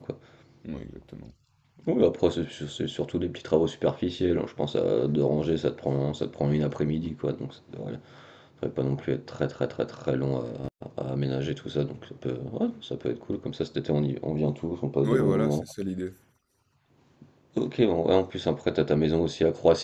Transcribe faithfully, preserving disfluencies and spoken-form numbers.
quoi. Ouais, exactement. Oui, après, c'est sur- c'est surtout des petits travaux superficiels, hein. Je pense à de ranger, ça te prend, ça te prend une après-midi, quoi. Donc ça devrait, ça devrait pas non plus être très très très très long à, à aménager tout ça. Donc ça peut, ouais, ça peut être cool. Comme ça cet été on y, on vient tous, on passe des Oui, bons voilà, c'est moments. ça l'idée. Ok, bon, ouais, en plus après t'as ta maison aussi à Croatie.